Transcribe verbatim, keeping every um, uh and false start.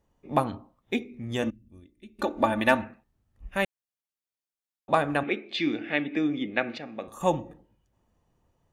bằng x nhân với x cộng ba mươi lăm. ba mươi lăm x trừ hai mươi tư nghìn năm trăm bằng không.